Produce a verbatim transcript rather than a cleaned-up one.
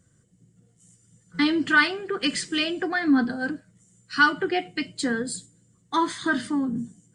I am trying to explain to my mother how to get pictures off her phone.